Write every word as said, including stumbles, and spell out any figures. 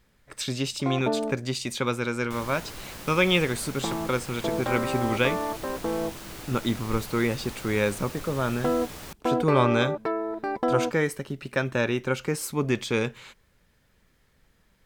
trzydzieści minut, czterdzieści trzeba zarezerwować. No to nie jest jakoś super szybko, ale są rzeczy, które robi się dłużej. No i po prostu ja się czuję zaopiekowany, przytulony. Troszkę jest takiej pikanterii, troszkę jest słodyczy.